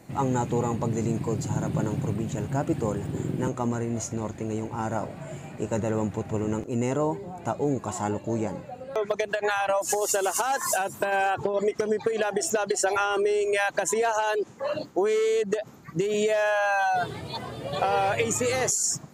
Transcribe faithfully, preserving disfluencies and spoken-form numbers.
ang naturang paglilingkod sa harapan ng Provincial Capitol ng Camarines Norte ngayong araw, ikadalawamput walo ng Enero, taong kasalukuyan. Magandang araw po sa lahat at uh, kami, kami po ilabis-labis ang aming uh, kasiyahan with the uh, uh, A C S